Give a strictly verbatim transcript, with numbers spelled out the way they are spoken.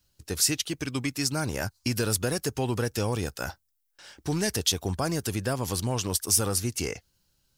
всички придобити знания и да разберете по-добре теорията. Помнете, че компанията ви дава възможност за развитие.